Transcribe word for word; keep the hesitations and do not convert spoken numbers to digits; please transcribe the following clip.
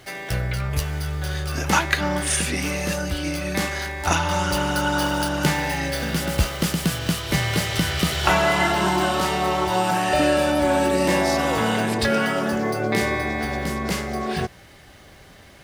I can't feel you either. I know whatever it is I've done.